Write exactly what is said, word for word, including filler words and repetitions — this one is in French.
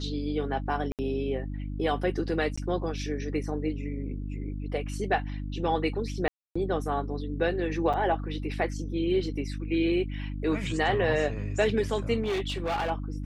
énergie, on a parlé, heu et en fait, automatiquement, quand je je descendais du du du taxi, bah, je me rendais compte qu'il m'a mis dans un dans une bonne joie alors que j'étais fatiguée, j'étais saoulée et au Ouais, final, justement, heu, c'est bah, c'est je me bien sentais ça. mieux, tu vois? Alors que c'était